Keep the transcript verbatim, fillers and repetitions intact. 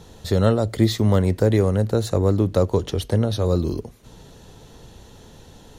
Internazionala krisi humanitario honetaz zabaldutako txostena zabaldu du.